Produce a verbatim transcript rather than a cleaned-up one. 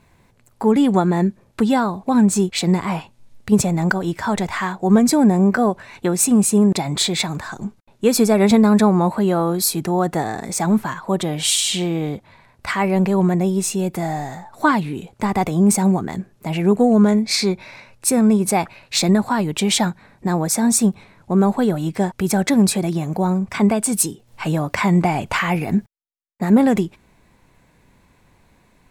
鼓励我们不要忘记神的爱，并且能够依靠着他，我们就能够有信心展翅上腾。也许在人生当中，我们会有许多的想法，或者是他人给我们的一些的话语大大的影响我们，但是如果我们是建立在神的话语之上，那我相信我们会有一个比较正确的眼光看待自己，还有看待他人。那 Melody